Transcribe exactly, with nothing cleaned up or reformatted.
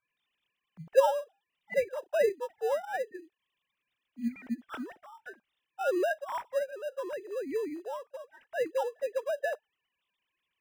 Don't take away the fun! I'm not on! I'm not offering unless I'm like, you, you, you want some? Hey, don't think about that!